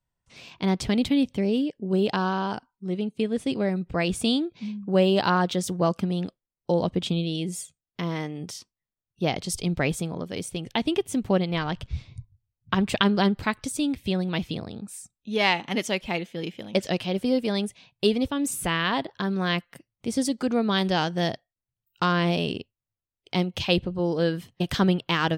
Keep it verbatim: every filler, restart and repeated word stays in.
And our twenty twenty-three, we are living fearlessly. We're embracing. Mm. We are just welcoming all opportunities and, yeah, just embracing all of those things. I think it's important now. Like, I'm tr- I'm, I'm practicing feeling my feelings. Yeah, and it's okay to feel your feelings. It's okay to feel your feelings. Even if I'm sad, I'm like, this is a good reminder that I am capable of coming out of